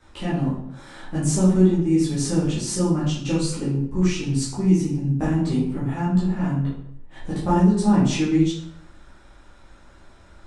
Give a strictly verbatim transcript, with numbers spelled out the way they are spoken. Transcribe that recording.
kennel, and suffered in these researches so much jostling, pushing, squeezing, and banding from hand to hand, that by the time she reached